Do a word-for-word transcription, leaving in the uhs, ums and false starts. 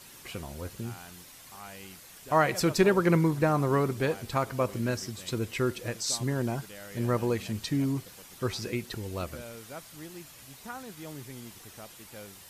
Pushing on with me. All right, so today we're going to move down the road a bit and talk about the message to the church at Smyrna in Revelation two, verses eight to eleven. That's really kind of the only thing you need to pick up, because